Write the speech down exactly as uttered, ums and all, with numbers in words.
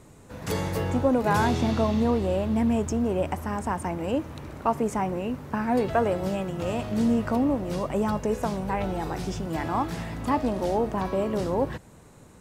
ဒီပေါ်ကရန်ကုန်မြို့ရဲ့နာမည်ကြီးနေတဲ့အစားအစာဆိုင်တွေကော်ဖီဆိုင်တွေဘားတွေပတ်လည်ဝင်ရနေတဲ့မီနီကုန်းလိုမျိုးအယောင်သွေးဆောင်နေလာတဲ့နေရာမှာကြည့်ရှိနေရနော်။ဒါပြင်ကိုဘာပဲလို့လို့